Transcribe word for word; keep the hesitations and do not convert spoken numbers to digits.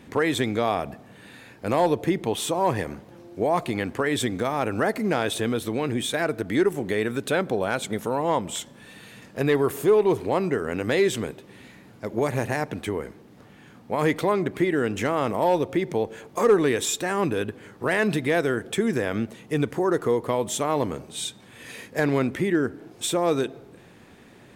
praising God. And all the people saw him walking and praising God and recognized him as the one who sat at the beautiful gate of the temple asking for alms. And they were filled with wonder and amazement at what had happened to him. While he clung to Peter and John, all the people, utterly astounded, ran together to them in the portico called Solomon's. And when Peter saw that